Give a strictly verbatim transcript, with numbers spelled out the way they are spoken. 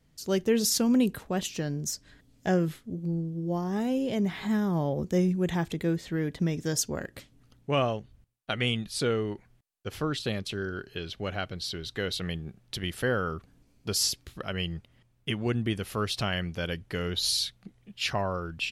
So, like, there's so many questions of why and how they would have to go through to make this work. Well, I mean, so the first answer is what happens to his ghost. I mean, to be fair, this, I mean, it wouldn't be the first time that a ghost's charge